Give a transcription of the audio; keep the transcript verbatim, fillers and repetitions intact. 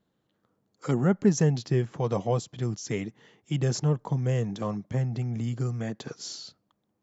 A representative for the hospital said it does not comment on pending legal matters.